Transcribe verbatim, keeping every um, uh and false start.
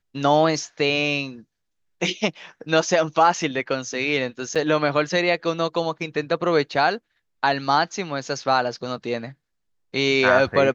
no estén, no sean fácil de conseguir. Entonces, lo mejor sería que uno como que intente aprovechar al máximo esas balas que uno tiene. Y Ah, eh, sí, por,